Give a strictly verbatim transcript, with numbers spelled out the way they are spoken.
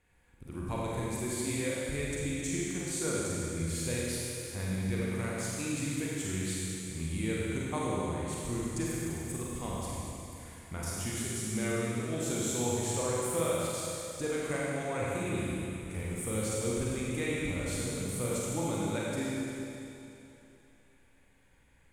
The Republicans this year appear to be too conservative in these states, handing Democrats easy victories in a year that could otherwise prove difficult for the party. Massachusetts and Maryland also saw historic firsts. Democrat Maura Healey became the first openly gay person and the first woman elected